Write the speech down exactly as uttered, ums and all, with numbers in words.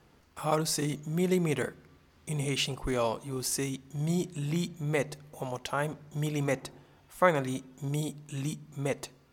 How to say millimeter? In Haitian Creole, you will say millimètre. One more time, millimètre. Finally, millimètre.